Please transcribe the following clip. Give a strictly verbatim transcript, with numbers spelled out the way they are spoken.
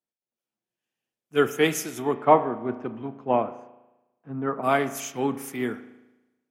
Their faces were covered with the blue cloth, and their eyes showed fear.